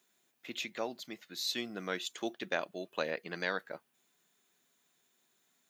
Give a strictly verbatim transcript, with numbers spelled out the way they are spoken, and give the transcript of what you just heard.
Pitcher Goldsmith was soon the most talked-about ballplayer in America.